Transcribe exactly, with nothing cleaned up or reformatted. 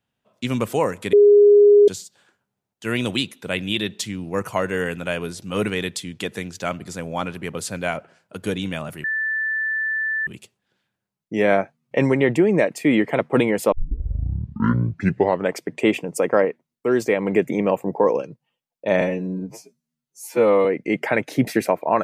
even before getting just during the week that I needed to work harder and that I was motivated to get things done because I wanted to be able to send out a good email every week. Yeah. And when you're doing that too, you're kind of putting yourself, people have an expectation. It's like, all right, Thursday, I'm going to get the email from Courtland. And so it, it kind of keeps yourself honest.